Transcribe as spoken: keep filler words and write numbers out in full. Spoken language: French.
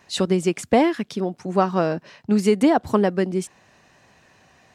sur des experts qui vont pouvoir euh, nous aider à prendre la bonne décision.